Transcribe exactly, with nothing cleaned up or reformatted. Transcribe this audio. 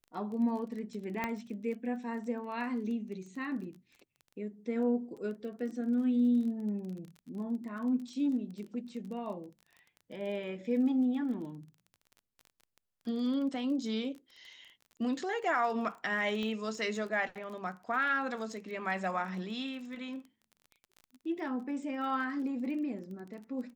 alguma outra atividade que dê para fazer ao ar livre, sabe? Eu tô, eu tô pensando em montar um time de futebol é, feminino. Hum, entendi. Muito legal. Ma- Aí vocês jogariam numa quadra, você queria mais ao ar livre? Então, eu pensei ao ar livre mesmo, até porque